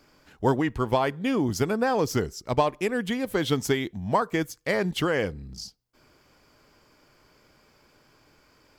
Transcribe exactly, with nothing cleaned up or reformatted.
where we provide news and analysis about energy efficiency, markets, and trends.